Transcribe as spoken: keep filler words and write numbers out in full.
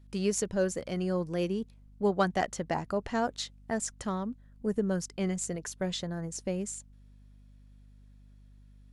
"Do you suppose that any old lady will want that tobacco pouch?" asked Tom, with the most innocent expression on his face.